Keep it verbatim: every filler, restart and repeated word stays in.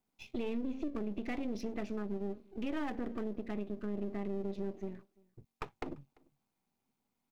Lehenbizi politikaren ezintasuna dugu. Gero dator politikarekiko herritarren deslotzea.